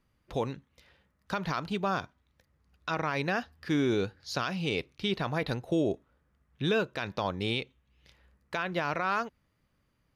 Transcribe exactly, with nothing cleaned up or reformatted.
พ้นคำถามที่ว่าอะไรนะคือสาเหตุที่ทำให้ทั้งคู่เลิกกันตอนนี้การหย่าร้าง